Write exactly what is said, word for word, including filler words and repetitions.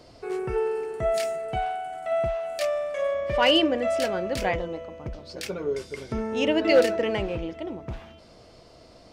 five minutes-ல வந்து bridal makeup பண்றோம் sir. எத்தனை இருபத்தி ஒரு திருநங்கைகளுக்கு நம்ம